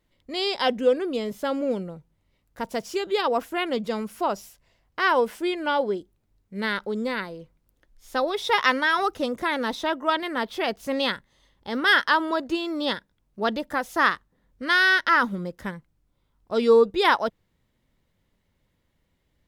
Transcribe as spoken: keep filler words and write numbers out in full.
ne aduonu mmiɛnsa mu no, katakyie bi a wɔfrɛ no John Foss a ofiri Norway na onyae. Sɛ wohwɛ anaa wokenkan n'ahyɛgorɔ ne n'atwerɛtene a, ɛma amodin ni a wɔde kasa na ahomeka. Ɔyɛ obi a